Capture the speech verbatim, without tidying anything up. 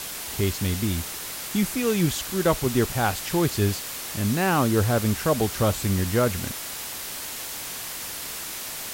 case may be, you feel you've screwed up with your past choices, and now you're having trouble trusting your judgment.